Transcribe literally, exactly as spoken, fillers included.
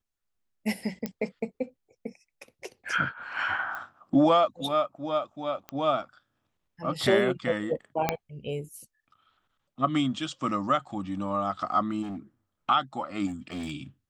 Work, work, work, work, work. I'm okay, sure okay. What is. I mean, just for the record, you know, like I mean, I got a a